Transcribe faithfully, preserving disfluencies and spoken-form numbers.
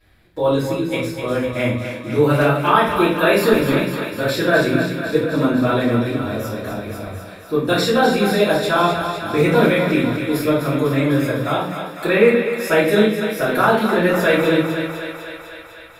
Policy expert हैं। दो हज़ार आठ के इक्कीसवें में दक्षता जी वित्त मंत्रालय मंत्री भारत सरकार के साथ। तो दक्षता जी से अच्छा बेहतर व्यक्ति इस वक्त हमको नहीं मिल सकता। क्रेडिट साइकिल, सरकार की क्रेडिट साइकिल